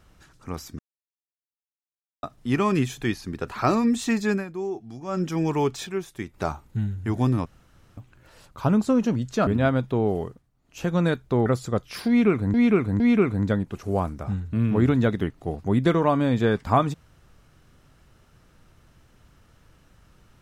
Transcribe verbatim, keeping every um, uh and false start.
그렇습니다. 이런 이슈도 있습니다. 다음 시즌에도 무관중으로 치를 수도 있다. 음. 요거는 어때요? 가능성이 좀 있지 않나요? 왜냐하면 또 최근에 또 베가스가 추위를 추위를 추위를 굉장히 또 좋아한다. 음. 뭐 이런 이야기도 있고. 뭐 이대로라면 이제 다음 시